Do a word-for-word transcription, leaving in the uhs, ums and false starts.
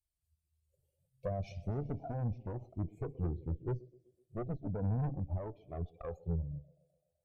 Da Schwefelkohlenstoff gut fettlöslich ist, wird es über Mund und Haut leicht aufgenommen.